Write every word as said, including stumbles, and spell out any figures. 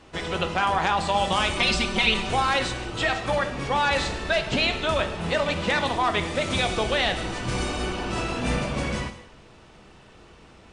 For the powerhouse all night. Casey Kane tries. Jeff Gordon tries. They can't do it. It'll be Kevin Harvick picking up the win.